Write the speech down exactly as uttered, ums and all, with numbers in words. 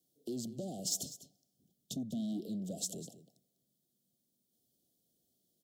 is best to be invested.